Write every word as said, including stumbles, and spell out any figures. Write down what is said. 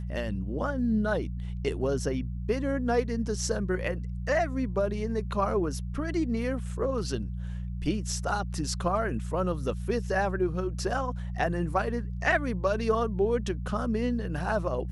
And one night, it was a bitter night in December, and everybody in the car was pretty near frozen. Pete stopped his car in front of the Fifth Avenue Hotel and invited everybody on board to come in and have a